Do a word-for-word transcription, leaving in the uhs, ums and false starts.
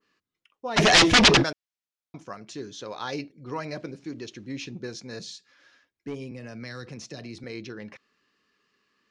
Well, I, I think where I'm from too. So I, growing up in the food distribution business, being an American studies major in